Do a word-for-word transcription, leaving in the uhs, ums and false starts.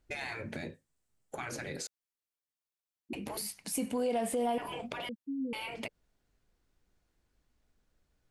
Presidente, ¿cuál sería eso? Y pues si pudiera hacer algo para el presidente,